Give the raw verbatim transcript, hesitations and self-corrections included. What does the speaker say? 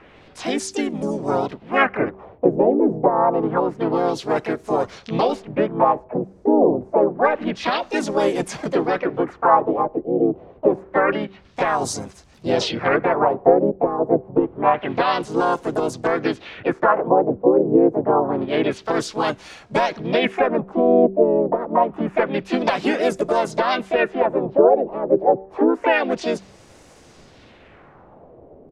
Tasty New World Record. His name is Don, and he holds the world's record for most Big Macs consumed. So what? He chopped his way into the record books Friday after eating his thirty thousandth. Yes, you heard that right, thirty thousandth Big Mac. And Don's love for those burgers, it started more than forty years ago when he ate his first one back May seventeenth, about nineteen seventy-two. Now here is the buzz. Don says he has enjoyed an average of two sandwiches